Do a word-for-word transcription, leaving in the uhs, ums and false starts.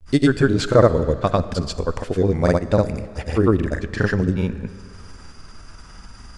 Eager to discover what contents of our portfolio might tell me, I hurried back to Tertiary Dean.